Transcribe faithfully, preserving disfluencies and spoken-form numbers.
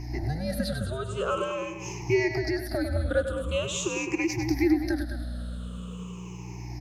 No nie jesteśmy z Łodzi, ale ja jako dziecko i mój brat również graliśmy tu wielu